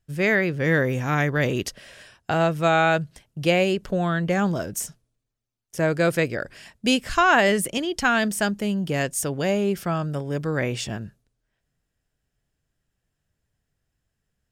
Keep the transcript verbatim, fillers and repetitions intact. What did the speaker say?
very, very high rate of uh, gay porn downloads. So go figure. Because anytime something gets away from the liberation